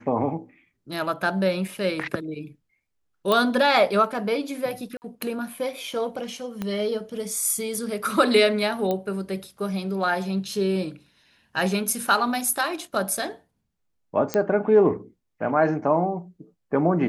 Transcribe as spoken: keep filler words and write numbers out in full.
Então, Ela tá bem feita ali. Ô André, eu acabei de ver aqui que o clima fechou pra chover e eu preciso recolher a minha roupa. Eu vou ter que ir correndo lá. A gente, a gente se fala mais tarde, pode ser? pode ser tranquilo. Até mais então. Tem um monte